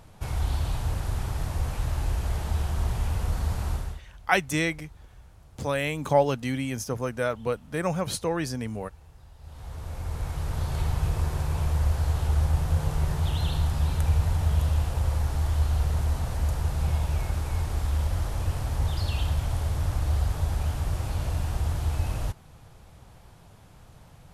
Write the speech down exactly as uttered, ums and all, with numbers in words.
I dig playing Call of Duty and stuff like that, but they don't have stories anymore.